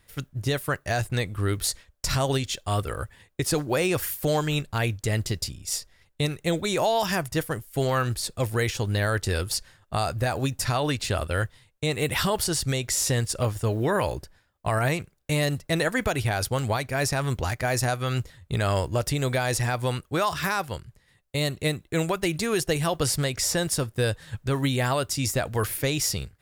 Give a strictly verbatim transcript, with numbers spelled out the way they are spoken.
different ethnic groups tell each other. It's a way of forming identities. And, and we all have different forms of racial narratives uh, that we tell each other, and it helps us make sense of the world, all right? And and everybody has one. White guys have them, black guys have them, you know, Latino guys have them. We all have them. And and and what they do is they help us make sense of the the realities that we're facing.